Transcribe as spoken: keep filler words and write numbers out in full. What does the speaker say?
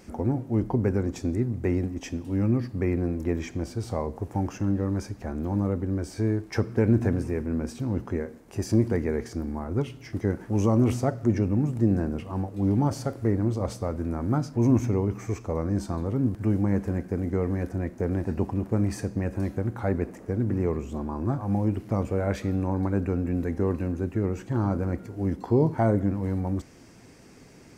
Konu uyku beden için değil, beyin için uyunur. Beynin gelişmesi, sağlıklı fonksiyon görmesi, kendini onarabilmesi, çöplerini temizleyebilmesi için uykuya kesinlikle gereksinim vardır. Çünkü uzanırsak vücudumuz dinlenir ama uyumazsak beynimiz asla dinlenmez. Uzun süre uykusuz kalan insanların duyma yeteneklerini, görme yeteneklerini, dokunduklarını hissetme yeteneklerini kaybettiklerini biliyoruz zamanla. Ama uyuduktan sonra her şeyin normale döndüğünde gördüğümüzde diyoruz ki ha demek ki uyku her gün uyumamız